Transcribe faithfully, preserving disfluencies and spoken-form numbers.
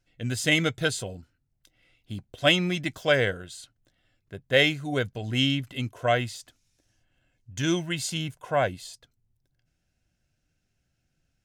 In the same epistle, he plainly declares that they who have believed in Christ do receive Christ.